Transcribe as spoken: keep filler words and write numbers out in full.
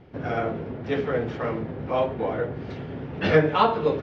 uh, different from bulk water. And optical